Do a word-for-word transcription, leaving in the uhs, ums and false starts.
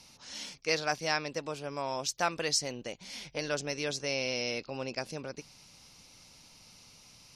que desgraciadamente pues vemos tan presente en los medios de comunicación prácticamente